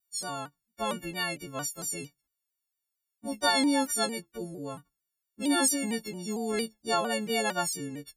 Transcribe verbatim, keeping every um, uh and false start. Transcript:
Saa, Pampin äiti vastasi. Mutta en jaksani puhua. Minä synnytin juuri ja olen vielä väsynyt.